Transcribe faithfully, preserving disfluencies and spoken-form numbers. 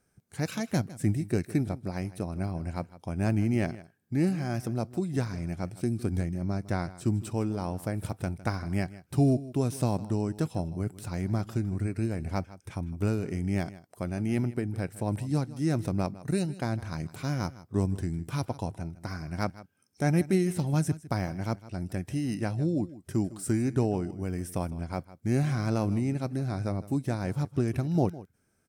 คล้ายๆกับสิ่งที่เกิดขึ้นกับ Light Journal นะครับก่อนหน้านี้เนี่ยเนื้อหาสำหรับผู้ใหญ่นะครับซึ่งส่วนใหญ่เนี่ยมาจากชุมชนเหล่าแฟนคลับต่างๆเนี่ยถูกตรวจสอบโดยเจ้าของเว็บไซต์มากขึ้นเรื่อยๆนะครับ Tumblr เองเนี่ยก่อนหน้านี้มันเป็นแพลตฟอร์มที่ยอดเยี่ยมสำหรับเรื่องการถ่ายภาพรวมถึงภาพประกอบต่างๆนะครับแต่ในปีสองพันสิบแปดนะครับหลังจากที่ Yahoo ถูกซื้อโดย Verizon นะครับเนื้อหาเหล่านี้นะครับเนื้อหาสำหรับผู้ใหญ่ภาพเปลือยทั้งหมด